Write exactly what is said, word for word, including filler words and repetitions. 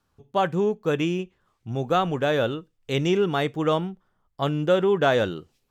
মুপ্পাধু কড়ি মুগামুডায়ল এনিল মাইপুৰম অণ্ড্ৰুডায়ল